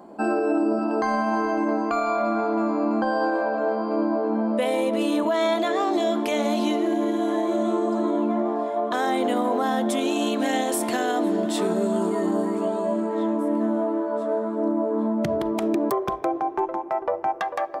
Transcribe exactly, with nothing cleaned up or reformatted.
Baby, when I look at you, I know my dream has come true.